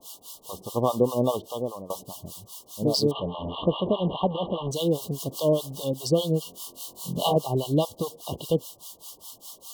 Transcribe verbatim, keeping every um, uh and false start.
فالثقافة عندهم هنا بشتغل وأنا بفتح هنا هنا بالظبط بشتغل خاصة انت حد مثلا زيك انت بتقعد ديزاينر قاعد على اللابتوب اركيتكت